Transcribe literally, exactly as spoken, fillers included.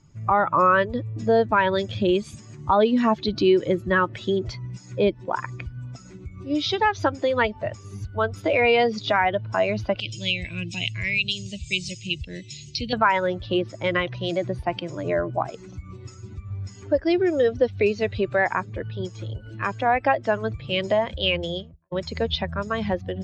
are on the violin case, all you have to do is now paint it black. You should have something like this. Once the area is dried, apply your second layer on by ironing the freezer paper to the violin case, and I painted the second layer white. Quickly remove the freezer paper after painting. After I got done with Panda Annie, I went to go check on my husband